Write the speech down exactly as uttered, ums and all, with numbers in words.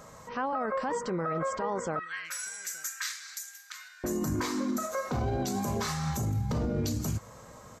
How our customer installs our